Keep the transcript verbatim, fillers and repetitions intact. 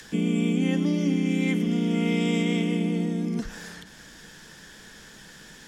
In the evening.